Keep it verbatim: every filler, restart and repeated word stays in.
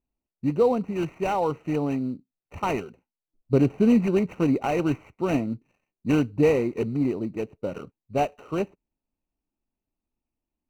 You go into your shower feeling tired, but as soon as you reach for the Irish Spring, your day immediately gets better. That crisp